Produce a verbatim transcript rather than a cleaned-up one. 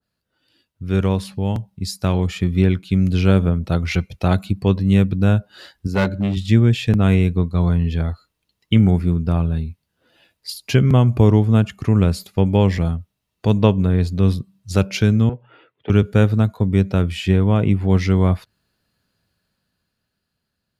Wyrosło i stało się wielkim drzewem, tak że ptaki podniebne zagnieździły się na jego gałęziach. I mówił dalej: z czym mam porównać Królestwo Boże? Podobne jest do zaczynu, który pewna kobieta wzięła i włożyła w